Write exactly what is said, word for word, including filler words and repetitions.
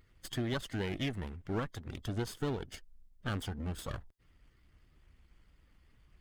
to yesterday evening directed me to this village, answered Musa.